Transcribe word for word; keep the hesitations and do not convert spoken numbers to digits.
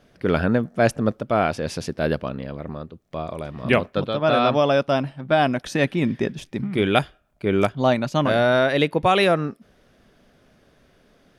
Kyllähän ne väistämättä pääasiassa sitä Japania varmaan tuppaa olemaan. Joo, mutta, mutta tuota... välillä voi olla jotain väännöksiäkin tietysti. Kyllä, kyllä. Laina sanoja. Öö, eli kun paljon